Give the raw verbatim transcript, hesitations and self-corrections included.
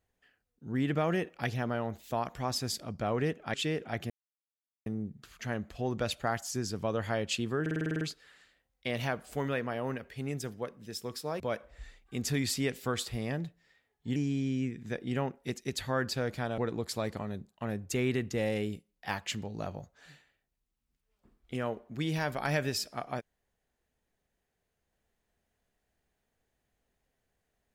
read about it. I can have my own thought process about it. I shit. I can try and pull the best practices of other high achievers and have formulate my own opinions of what this looks like. But until you see it firsthand, you that you don't. It's it's hard to kind of what it looks like on a on a day to day actionable level. You know, we have. I have this. Uh,